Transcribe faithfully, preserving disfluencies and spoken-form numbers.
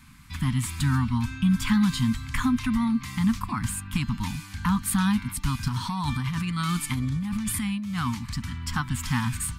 that is durable, intelligent, comfortable, and of course, capable. Outside, it's built to haul the heavy loads and never say no to the toughest tasks.